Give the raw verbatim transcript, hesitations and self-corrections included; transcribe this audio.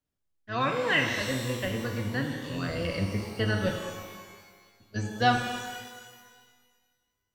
هو عموما الحاجات دي غريبة جدا، وانت كده ب- بالظبط.